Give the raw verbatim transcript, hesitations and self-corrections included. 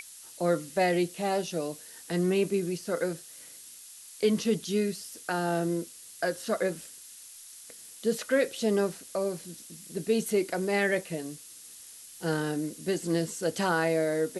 or very casual, and maybe we sort of introduce um, a sort of description of, of the basic American um, business attire,